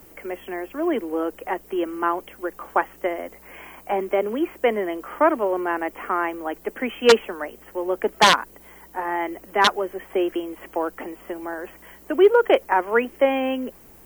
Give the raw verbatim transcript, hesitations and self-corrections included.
commissioners really look at the amount requested. And then we spend an incredible amount of time, like depreciation rates. We'll look at that. And that was a savings for consumers. So we look at everything,